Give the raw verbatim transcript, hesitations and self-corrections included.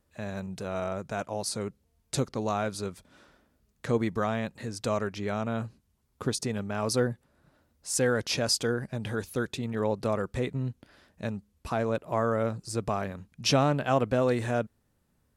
and uh, that also took the lives of Kobe Bryant, his daughter Gianna, Christina Mauser, Sarah Chester and her thirteen-year-old daughter Peyton, and pilot Ara Zabayan. John Altobelli had